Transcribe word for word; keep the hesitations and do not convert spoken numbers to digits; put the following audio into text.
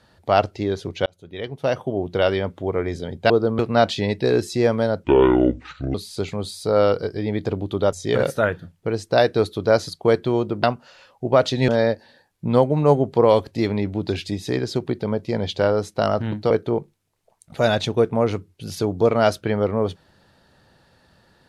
партии да се участва директно. Това е хубаво, трябва да има плурализъм. И там от начините да си имаме на тая общност, всъщност един вид работодация. Представител. Представителство, да, с което да бъдем. Обаче ние сме много-много проактивни, бутащи се и да се опитаме тия неща да станат mm. по това. Това е начин, който може да се обърна. Аз, примерно,